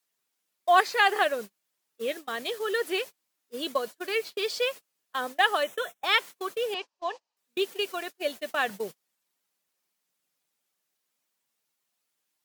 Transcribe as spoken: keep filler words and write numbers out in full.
অসাধারণ! এর মানে হলো যে এই বছরের শেষে আমরা হয়তো এক কোটি হেডফোন বিক্রি করে ফেলতে পারবো!